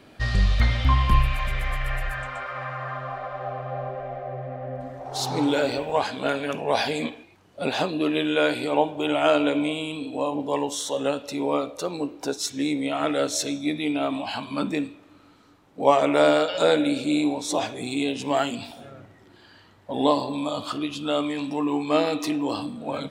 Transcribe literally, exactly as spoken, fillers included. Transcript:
بسم الله الرحمن الرحيم الحمد لله رب العالمين وأفضل الصلاة وأتم التسليم على سيدنا محمد وعلى آله وصحبه أجمعين اللهم أخرجنا من ظلمات الوهم